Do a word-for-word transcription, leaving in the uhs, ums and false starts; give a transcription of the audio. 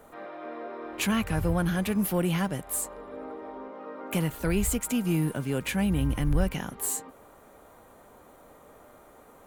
Track over one hundred forty habits. Get a three sixty view of your training and workouts.